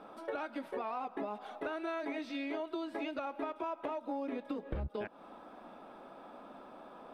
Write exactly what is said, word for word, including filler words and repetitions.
Pra que fapa, tá na região do Zinga, vai papar o gurito.